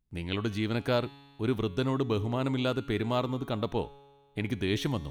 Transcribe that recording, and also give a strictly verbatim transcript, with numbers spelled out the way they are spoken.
നിങ്ങളുടെ ജീവനക്കാർ ഒരു വൃദ്ധനോട് ബഹുമാനമില്ലാതെ പെരുമാറുന്നത് കണ്ടപ്പോ എനിക്ക് ദേഷ്യം വന്നു.